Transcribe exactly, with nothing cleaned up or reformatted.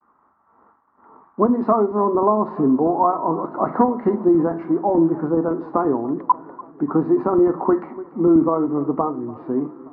When it's over on the last symbol, I, I, I can't keep these actually on because they don't stay on, because it's only a quick move over of the button, you see.